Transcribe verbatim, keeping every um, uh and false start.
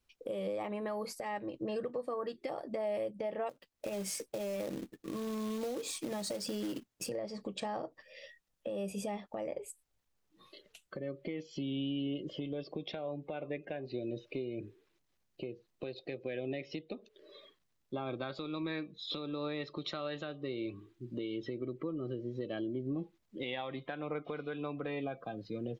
Eh, a mí me gusta, mi, mi grupo favorito de, de rock es eh, Mush, no sé si, si lo has escuchado, eh, si sabes cuál es. Creo que sí, sí lo he escuchado un par de canciones que, que pues que fueron éxito. La verdad solo me solo he escuchado esas de, de ese grupo, no sé si será el mismo. Eh, ahorita no recuerdo el nombre de la canción